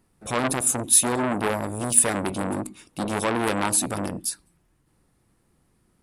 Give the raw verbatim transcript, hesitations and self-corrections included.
Pointer-Funktion der Wii-Fernbedienung, die die Rolle der Maus übernimmt.